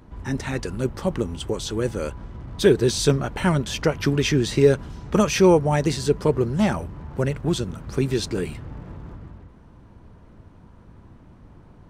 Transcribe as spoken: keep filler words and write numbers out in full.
and had no problems whatsoever. So there's some apparent structural issues here, but not sure why this is a problem now when it wasn't previously.